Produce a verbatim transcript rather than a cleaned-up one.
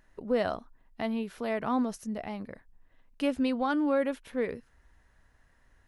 Will, and he flared almost into anger, give me one word of truth.